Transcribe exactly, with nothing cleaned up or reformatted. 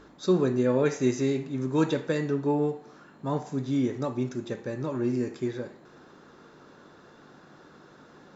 so when they always they say if you go Japan don't go Mount Fuji you have not been to Japan not really the case right